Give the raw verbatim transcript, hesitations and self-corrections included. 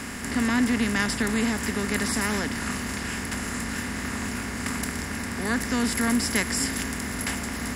Come on, Judy Master, we have to go get a salad. Work those drumsticks.